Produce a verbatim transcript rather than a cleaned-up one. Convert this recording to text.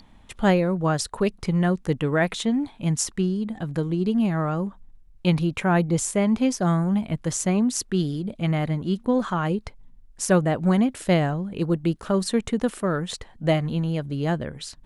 Each player was quick to note the direction and speed of the leading arrow, and he tried to send his own at the same speed and at an equal height, so that when it fell, it would be closer to the first than any of the others.